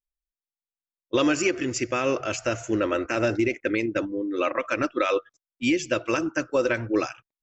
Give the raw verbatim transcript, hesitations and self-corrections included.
La masia principal està fonamentada directament damunt la roca natural i és de planta quadrangular.